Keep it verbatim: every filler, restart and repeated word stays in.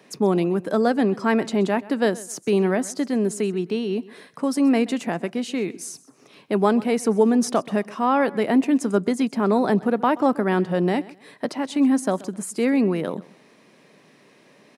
This morning, with eleven climate change activists being arrested in the C B D, causing major traffic issues. In one case, a woman stopped her car at the entrance of a busy tunnel and put a bike lock around her neck, attaching herself to the steering wheel.